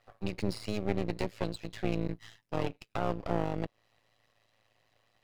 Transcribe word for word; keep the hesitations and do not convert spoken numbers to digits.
you can see really the difference between like um, um